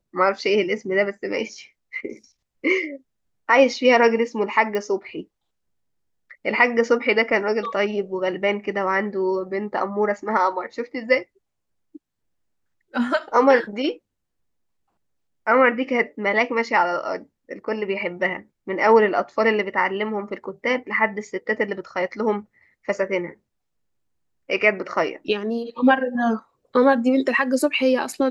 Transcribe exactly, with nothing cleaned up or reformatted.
ما اعرفش ايه الاسم ده بس ماشي. عايش فيها راجل اسمه الحاج صبحي. الحاج صبحي ده كان راجل طيب وغلبان كده، وعنده بنت أمورة اسمها قمر. شفت ازاي؟ قمر دي قمر دي كانت ملاك ماشية على الأرض، الكل بيحبها، من أول الأطفال اللي بتعلمهم في الكتاب لحد الستات اللي بتخيط لهم فساتينها. هي كانت بتخيط. يعني قمر قمر دي بنت الحاج صبحي هي اصلا